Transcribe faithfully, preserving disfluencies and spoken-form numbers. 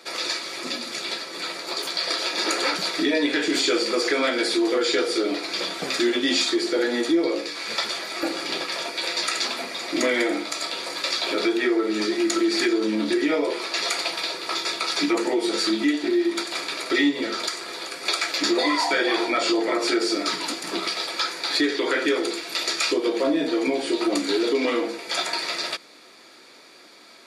Я не хочу сейчас с доскональностью возвращаться к юридической стороне дела. Мы это делали и при исследовании материалов, допросах свидетелей, прениях, в других стадиях нашего процесса. Все, кто хотел что-то понять, давно все поняли. Я думаю,